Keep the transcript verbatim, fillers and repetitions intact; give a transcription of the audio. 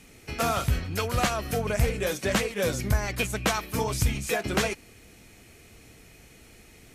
Uh, no love for the haters, the haters, mad cause I got floor seats at the lake.